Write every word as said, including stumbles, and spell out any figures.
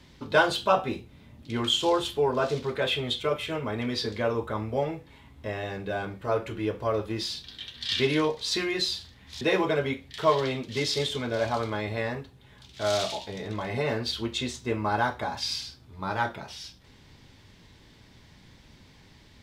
Dance Papi, your source for Latin percussion instruction. My name is Edgardo Cambon, and I'm proud to be a part of this video series. Today we're going to be covering this instrument that I have in my hand, uh, in my hands, which is the maracas. Maracas.